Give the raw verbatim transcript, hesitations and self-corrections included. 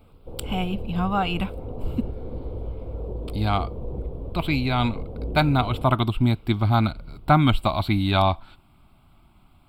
Hei, ihan vaan Iida. Ja tosiaan tänään olisi tarkoitus miettiä vähän tämmöistä asiaa,